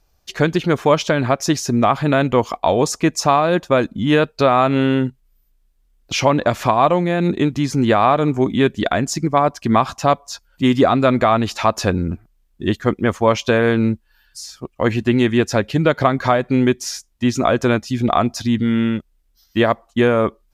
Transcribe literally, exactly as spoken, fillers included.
Ich könnte ich mir vorstellen, hat sich es im Nachhinein doch ausgezahlt, weil ihr dann schon Erfahrungen in diesen Jahren, wo ihr die Einzigen wart, gemacht habt, die die anderen gar nicht hatten. Ich könnte mir vorstellen, solche Dinge wie jetzt halt Kinderkrankheiten mit diesen alternativen Antrieben, die habt ihr